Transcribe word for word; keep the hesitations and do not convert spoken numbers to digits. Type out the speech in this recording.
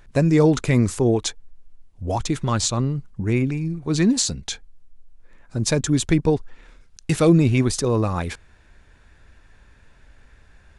Then the old king thought, "What if my son really was innocent?" and said to his people, "If only he was still alive."